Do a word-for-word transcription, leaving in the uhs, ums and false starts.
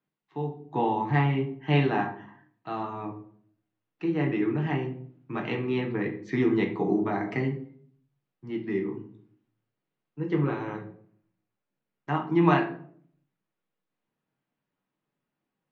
Vocal hay hay là ờ, cái giai điệu nó hay, mà em nghe về sử dụng nhạc cụ và cái nhịp điệu, nói chung là đó. Nhưng mà